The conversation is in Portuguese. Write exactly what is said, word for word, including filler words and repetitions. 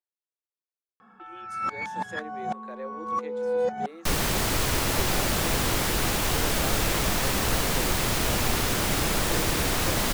Isso, essa série mesmo, cara. É outro que é de suspense.